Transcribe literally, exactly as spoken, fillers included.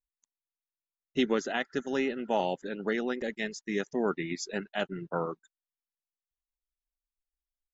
He was actively involved in railing against the authorities in Edinburgh.